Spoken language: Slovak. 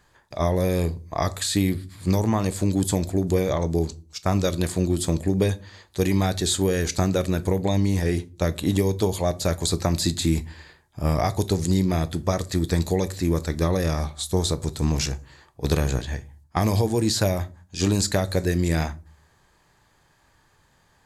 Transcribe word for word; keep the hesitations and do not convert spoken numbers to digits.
ale ak si v normálne fungujúcom klube alebo štandardne fungujúcom klube, ktorý máte svoje štandardné problémy, hej, tak ide o toho chlapca, ako sa tam cíti, ako to vníma, tú partiu, ten kolektív a tak ďalej a z toho sa potom môže odrážať. Hej. Áno, hovorí sa Žilinská akadémia